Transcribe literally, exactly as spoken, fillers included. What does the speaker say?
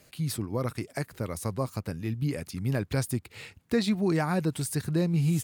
كيس الورق أكثر صداقة للبيئة من البلاستيك تجب إعادة استخدامه